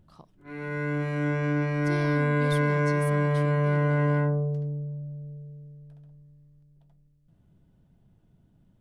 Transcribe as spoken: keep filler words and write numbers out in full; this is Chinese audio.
口。这样约书亚记上确定了。